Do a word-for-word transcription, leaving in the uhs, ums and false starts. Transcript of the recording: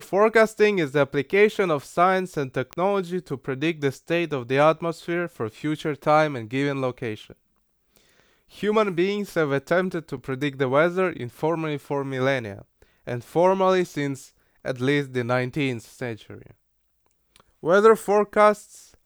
Forecasting is the application of science and technology to predict the state of the atmosphere for future time and given location. Human beings have attempted to predict the weather informally for millennia, and formally since at least the nineteenth century. Weather forecasts